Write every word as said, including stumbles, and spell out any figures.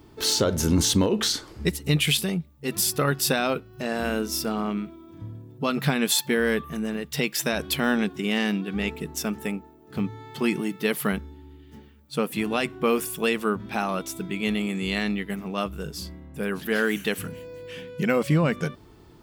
Suds and Smokes. It's interesting. It starts out as um, one kind of spirit, and then it takes that turn at the end to make it something completely different. So if you like both flavor palettes, the beginning and the end, you're going to love this. They're very different. You know, if you like the